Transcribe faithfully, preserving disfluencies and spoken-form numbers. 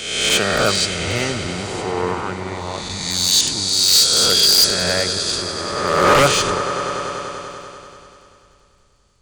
comes in handy for when you want to use a sag brush.